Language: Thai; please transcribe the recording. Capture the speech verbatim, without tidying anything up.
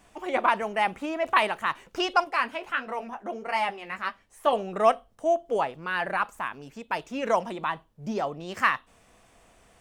พยาบาลโรงแรมพี่ไม่ไปหรอกค่ะพี่ต้องการให้ทางโรงโรงแรมเนี่ยนะคะส่งรถผู้ป่วยมารับสามีพี่ไปที่โรงพยาบาลเดี๋ยวนี้ค่ะ